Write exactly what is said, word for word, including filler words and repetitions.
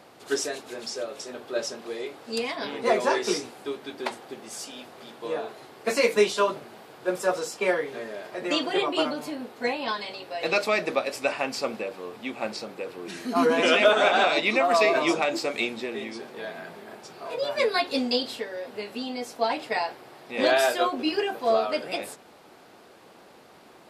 present themselves in a pleasant way. Yeah. And yeah, exactly. To, to, to, to deceive people. Yeah. Because if they showed themselves as scary, yeah, yeah. And they, they wouldn't be able to prey on anybody. And that's why it's the handsome devil. You handsome devil. You. All right. Never, uh, you never oh, say you handsome angel. You. Yeah. And even like in nature, the Venus flytrap yeah, looks so the, beautiful. The but it's